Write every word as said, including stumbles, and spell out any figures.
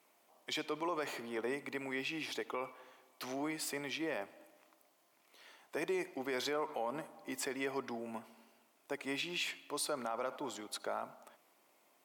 že to bylo ve chvíli, kdy mu Ježíš řekl, tvůj syn žije. Tehdy uvěřil on i celý jeho dům. Tak Ježíš po svém návratu z Judska